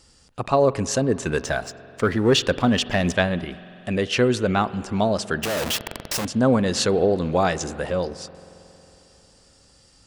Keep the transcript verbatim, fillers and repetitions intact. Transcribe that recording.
Apollo consented to the test, for he wished to punish Pan's vanity, and they chose the mountain Tmolus for judge, since no one is so old and wise as the hills.